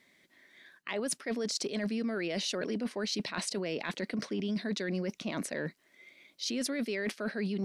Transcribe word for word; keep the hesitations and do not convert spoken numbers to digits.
I was privileged to interview Maria shortly before she passed away after completing her journey with cancer. She is revered for her unique